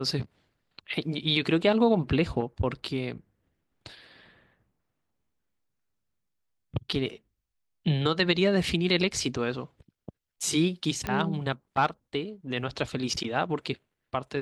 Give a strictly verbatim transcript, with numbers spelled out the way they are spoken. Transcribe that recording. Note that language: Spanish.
Entonces, y y yo creo que es algo complejo, porque, porque no debería definir el éxito eso. Sí, quizás Mm, una parte de nuestra felicidad, porque es parte